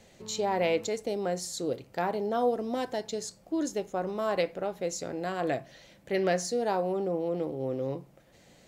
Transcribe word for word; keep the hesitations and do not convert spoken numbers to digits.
și ale acestei măsuri, care n-au urmat acest curs de formare profesională prin măsura unu unu unu,